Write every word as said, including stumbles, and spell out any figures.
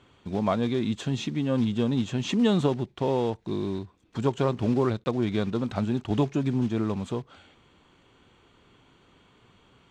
그리고 만약에 이천십이 년 이전에 이천십 년서부터 그 부적절한 동거를 했다고 얘기한다면 단순히 도덕적인 문제를 넘어서